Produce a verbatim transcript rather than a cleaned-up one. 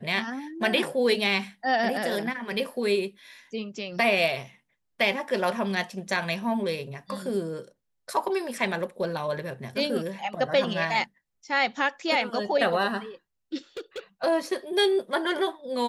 เนี้ยอ่มันได้าคุยไงเออเอมันได้อเออเออเจอหน้ามันได้คุยจริงจริงแต่แต่ถ้าเกิดเราทำงานจริงจังในห้องเลยอย่างเงี้ยก็คืออืมเขาก็ไม่มีใครมารบกวนเราอะไรแบบเนี้ยจริงก็คือปล่อยแอมก็เราทำงานเป็นอย่างนี้แหละใช่พักเที่เออยงแอมก็คุยแต่ว่า ปกติเออฉันนั่นมันนั่นง